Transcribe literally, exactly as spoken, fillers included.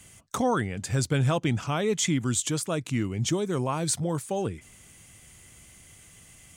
Corient has been helping high achievers just like you enjoy their lives more fully.